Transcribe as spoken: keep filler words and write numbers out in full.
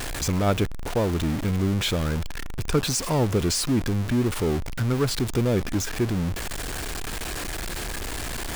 is a magic quality in moonshine. It touches all that is sweet and beautiful, and the rest of the night is hidden.